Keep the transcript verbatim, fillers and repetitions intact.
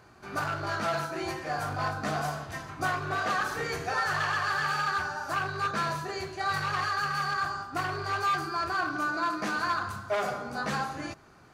Mama Africa, mama, mama Africa, mama Africa, mama, mama, mama, mama, mama Africa.